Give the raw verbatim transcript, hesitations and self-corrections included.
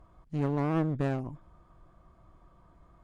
The alarm bell.